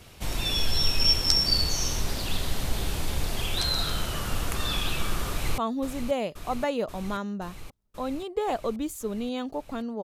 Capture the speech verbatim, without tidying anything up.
Fanhuzi de obeye omamba. Onyi de obi so ne yenkokwan wo